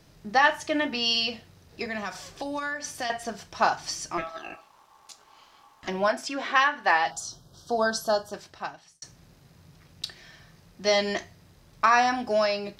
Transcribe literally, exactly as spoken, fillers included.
that's going to be, you're going to have four sets of puffs on there. And once you have that four sets of puffs, then I am going